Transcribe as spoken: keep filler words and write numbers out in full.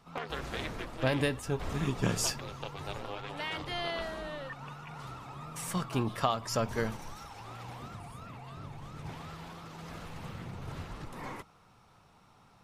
Bandit. Yes. Bandit. Fucking cocksucker.